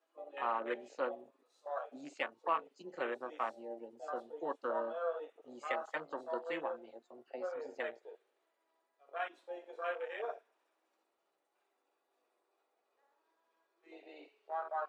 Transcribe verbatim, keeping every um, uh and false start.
啊人生理想化，尽可能的把你的人生过得你想象中的最完美的状态，是不是这样子？